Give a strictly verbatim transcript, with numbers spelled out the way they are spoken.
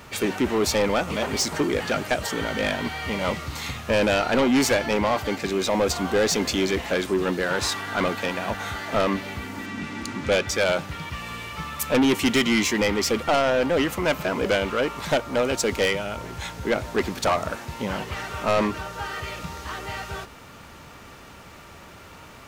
People were saying, wow, man, this is cool, you have John Kapsler. I am, you know. And uh, I don't use that name often because it was almost embarrassing to use it because we were embarrassed. I'm okay now. Um, but, uh, I mean, if you did use your name, they said, uh, no, you're from that family band, right? No, that's okay. Uh, we got Ricky Pitar, you know. Um,